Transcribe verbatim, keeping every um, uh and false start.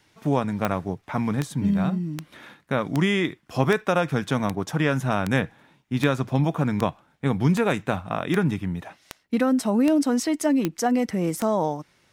보호하는가라고 반문했습니다. 음. 그러니까 우리 법에 따라 결정하고 처리한 사안을 이제 와서 번복하는 거 이건 문제가 있다. 아, 이런 얘기입니다. 이런 정의용 전 실장의 입장에 대해서